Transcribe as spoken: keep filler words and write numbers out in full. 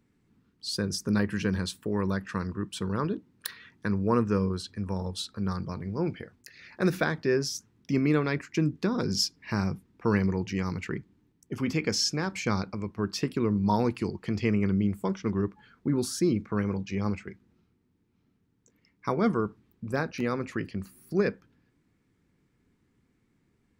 since the nitrogen has four electron groups around it, and one of those involves a non-bonding lone pair. And the fact is, the amino nitrogen does have pyramidal geometry. If we take a snapshot of a particular molecule containing an amine functional group, we will see pyramidal geometry. However, that geometry can flip